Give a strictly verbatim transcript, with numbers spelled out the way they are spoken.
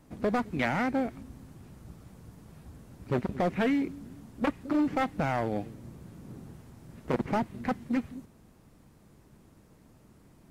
cái bát nhã đó, thì chúng ta thấy bất cứ pháp nào từ pháp thấp nhất